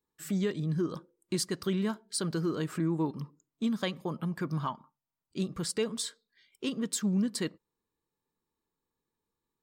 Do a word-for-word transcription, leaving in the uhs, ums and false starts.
fire enheder, eskadriller, som det hedder i flyvevåbnet, i en ring rundt om København. En på Stevns, en ved Tune tæt